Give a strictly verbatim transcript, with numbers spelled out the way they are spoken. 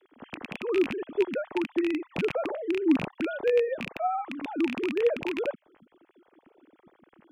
Sur le vaisseau d'à côté, le ballon rouge, la mer, part à l'opposé à gauche.